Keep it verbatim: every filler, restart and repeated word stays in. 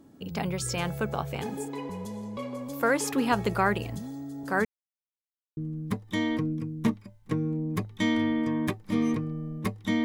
to understand football fans. First, we have The Guardian. Guardian.